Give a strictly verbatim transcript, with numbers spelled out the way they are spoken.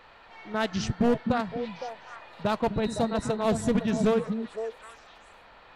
na disputa da competição nacional sub dezoito.